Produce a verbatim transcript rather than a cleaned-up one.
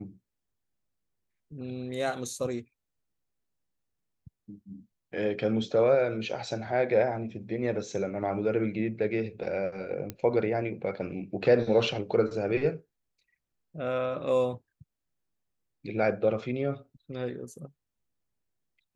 مم، يعني مش صريح. آه، كان مستواه مش أحسن حاجة يعني في الدنيا، بس لما مع المدرب الجديد ده جه بقى انفجر يعني، وبقى كان وكان مرشح للكرة الذهبية. اه اه. اللاعب ده رافينيا. ايوه صح.